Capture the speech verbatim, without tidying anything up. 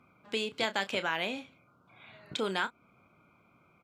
ပေးပြသခဲ့ပါတယ်ထို့နောက်